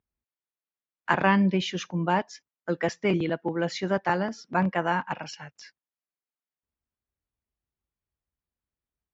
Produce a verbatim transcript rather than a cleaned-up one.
Arran d'eixos combats, el castell i la població de Tales van quedar arrasats.